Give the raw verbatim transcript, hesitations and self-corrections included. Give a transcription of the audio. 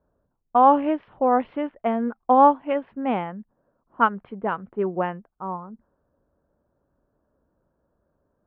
All his horses and all his men, Humpty Dumpty went on.